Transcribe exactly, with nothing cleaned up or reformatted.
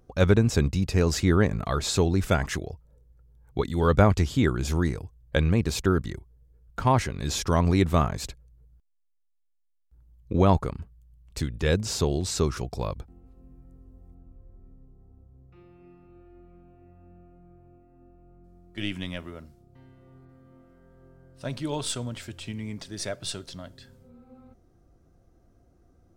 Evidence and details herein are solely factual. What you are about to hear is real and may disturb you. Caution is strongly advised. Welcome to Dead Souls Social Club. Good evening, everyone. Thank you all so much for tuning into this episode tonight.